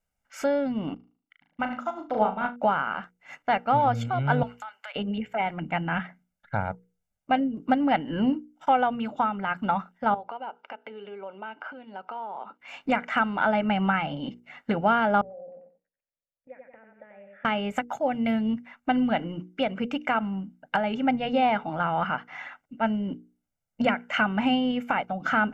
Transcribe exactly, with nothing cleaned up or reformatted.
ซึ่งมันคล่องตัวมากกว่า แต่กอื็ชอบอารมณ์ม ตอนตัวเองมีแฟนเหมือนกันนะ ครับ มัน มันเหมือนพอเรามีความรักเนาะ เราก็แบบกระตือรือร้นมากขึ้น แล้วก็อยากทำอะไรใหม่ ๆ หรือว่าเรา อยากตามใจใครสักคนหนึ่ง มันเหมือนเปลี่ยนพฤติกรรมอะไรที่มันแย่ ๆ ของเราอะค่ะ มันอยากทำให้ฝ่ายตรงข้าม